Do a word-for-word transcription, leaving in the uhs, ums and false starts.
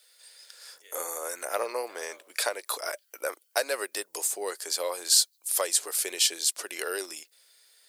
Yeah. Uh, and I don't know, man. We kind of I, I never did before because all his fights were finishes pretty early.